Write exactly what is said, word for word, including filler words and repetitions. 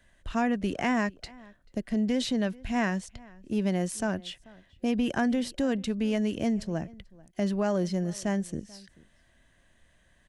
Part of the act, the condition of past, even as such, may be understood to be in the intellect, as well as in the senses.